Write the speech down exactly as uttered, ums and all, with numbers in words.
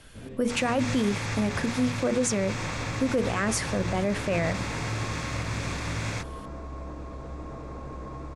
With dried beef and a cookie for dessert, who could ask for better fare?